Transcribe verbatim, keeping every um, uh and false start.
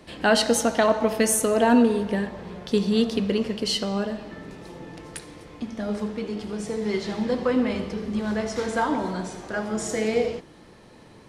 Eu acho que eu sou aquela professora amiga, que ri, que brinca, que chora. Então eu vou pedir que você veja um depoimento de uma das suas alunas, para você